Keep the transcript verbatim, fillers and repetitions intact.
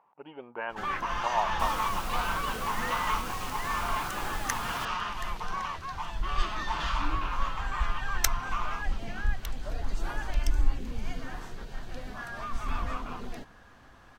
But even then, we